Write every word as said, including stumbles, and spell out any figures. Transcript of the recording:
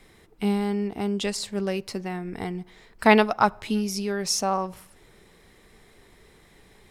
and and just relate to them and kind of appease yourself